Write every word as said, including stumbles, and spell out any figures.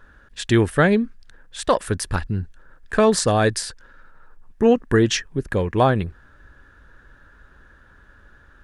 Steel frame, Stopford's pattern, curl sides, broad bridge with gold lining.